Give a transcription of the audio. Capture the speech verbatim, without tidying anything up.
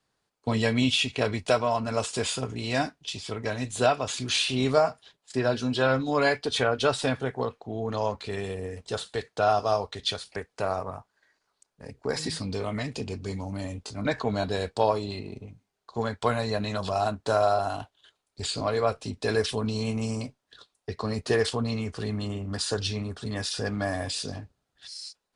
Con gli amici che abitavano nella stessa via ci si organizzava, si usciva, si raggiungeva il muretto, c'era già sempre qualcuno che ti aspettava o che ci aspettava. E questi sono veramente dei bei momenti. Non è come, ade- poi, come poi negli anni novanta che sono arrivati i telefonini e con i telefonini i primi messaggini, i primi S M S.